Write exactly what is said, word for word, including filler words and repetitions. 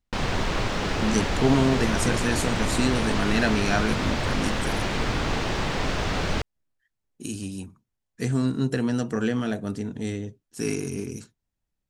de cómo deshacerse de esos residuos de manera amigable con el planeta. Y es un, un tremendo problema la continu- este,